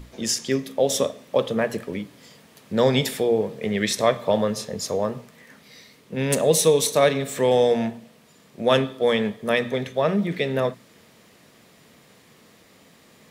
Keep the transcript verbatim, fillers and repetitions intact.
is killed also automatically. No need for any restart commands and so on. Mm, also, starting from one point nine point one, you can now